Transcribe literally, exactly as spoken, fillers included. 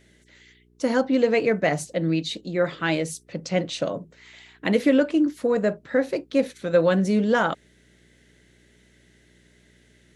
to help you live at your best and reach your highest potential. And if you're looking for the perfect gift for the ones you love,